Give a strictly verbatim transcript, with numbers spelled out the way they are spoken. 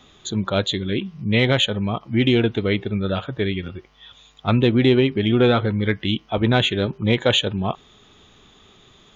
காட்சிகளை நேகா சர்மா வீடியோ எடுத்து வைத்திருந்ததாக தெரிகிறது. அந்த வீடியோவை வெளியிடுவதாக மிரட்டி அவினாஷிடம் நேகா சர்மா